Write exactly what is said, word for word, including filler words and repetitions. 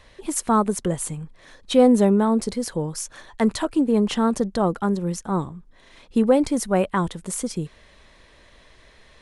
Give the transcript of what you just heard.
his father's blessing, Jianzhou mounted his horse, and tucking the enchanted dog under his arm, he went his way out of the city.